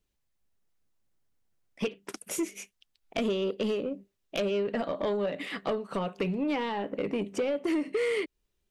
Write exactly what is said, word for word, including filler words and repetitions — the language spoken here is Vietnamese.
Thế ê, ê, ê, ông ơi, ông khó tính nha, thế thì chết.